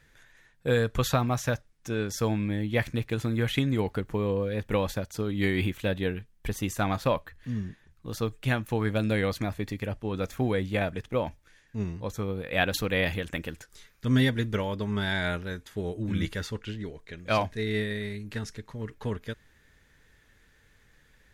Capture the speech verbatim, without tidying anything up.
Eh, på samma sätt eh, som Jack Nicholson gör sin Joker på ett bra sätt, så gör ju Heath Ledger precis samma sak. Mm. Och så kan, får vi väl nöja oss med att vi tycker att båda två är jävligt bra. Mm. Och så är det så det är helt enkelt. De är jävligt bra, de är två olika mm. sorters Joker. Ja. Så det är ganska kor- korkat.